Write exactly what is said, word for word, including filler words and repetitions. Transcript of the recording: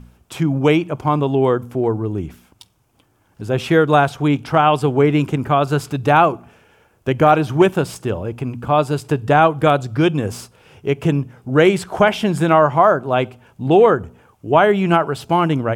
to wait upon the Lord for relief. As I shared last week, trials of waiting can cause us to doubt that God is with us still. It can cause us to doubt God's goodness. It can raise questions in our heart like, Lord, why are you not responding right